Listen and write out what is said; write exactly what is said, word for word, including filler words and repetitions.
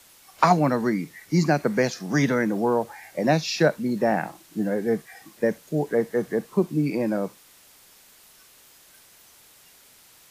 I want to read. He's not the best reader in the world, and that shut me down. You know, that that that, that, that put me in a